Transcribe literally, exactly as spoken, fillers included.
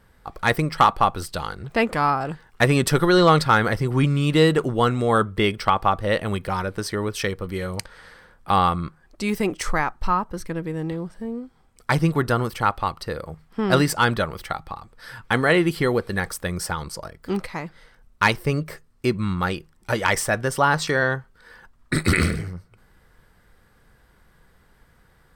I think Trop Pop is done. Thank God. I think it took a really long time. I think we needed one more big Trop Pop hit, and we got it this year with Shape of You. Um, Do you think Trap Pop is going to be the new thing? I think we're done with Trap Pop, too. Hmm. At least I'm done with Trap Pop. I'm ready to hear what the next thing sounds like. Okay. I think it might... I, I said this last year.